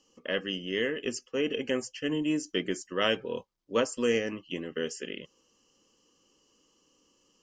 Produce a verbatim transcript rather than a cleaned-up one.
every year is played against Trinity's biggest rival, Wesleyan University.